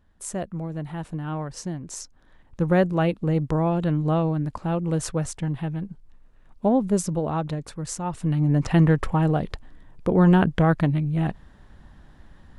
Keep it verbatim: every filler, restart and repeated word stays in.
set more than half an hour since. The red light lay broad and low in the cloudless western heaven. All visible objects were softening in the tender twilight, but were not darkening yet.